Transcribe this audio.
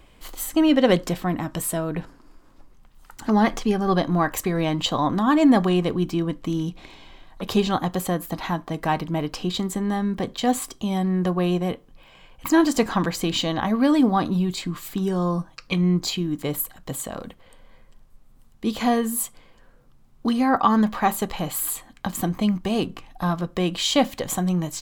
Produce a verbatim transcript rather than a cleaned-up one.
This is going to be a bit of a different episode. I want it to be a little bit more experiential, not in the way that we do with the occasional episodes that have the guided meditations in them, but just in the way that it's not just a conversation. I really want you to feel into this episode because we are on the precipice of something big, of a big shift, of something that's